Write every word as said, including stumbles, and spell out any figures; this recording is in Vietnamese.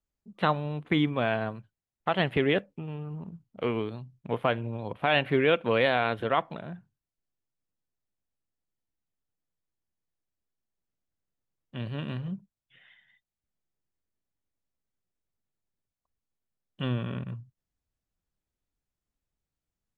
trong phim mà Fast and Furious, ừm, ừ, một phần của Fast and Furious với uh, The Rock nữa. Ừ, hứ, ừ, hứ. Ừ,